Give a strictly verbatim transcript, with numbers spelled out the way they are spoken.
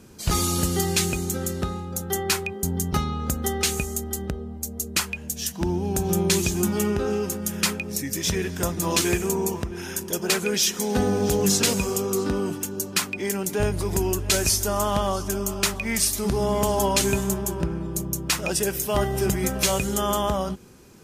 Scusami, se ti cercano di nu, ti prego scusami, io non tengo colpa, è stato questo cuore, la si è fatta vita annata.